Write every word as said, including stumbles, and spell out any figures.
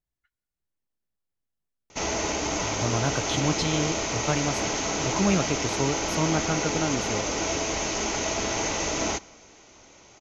でもなんか気持ちわかります。僕も今結構そう、そんな感覚なんですよ。